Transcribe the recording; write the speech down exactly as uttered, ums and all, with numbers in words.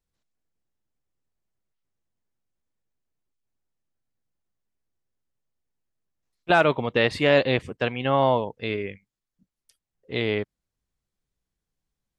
Claro, como te decía, eh, fue- terminó, eh, eh,